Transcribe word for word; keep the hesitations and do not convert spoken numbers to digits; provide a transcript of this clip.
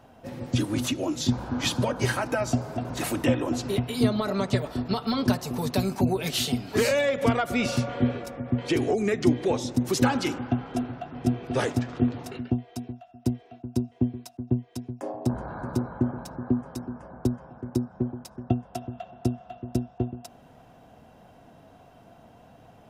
Je wait once. You spot the hunters, the fudellons. Ya marmakeba, mankati ko tangi ko action. Hey, parafish. Je hongne jo boss. Fustanji. Right.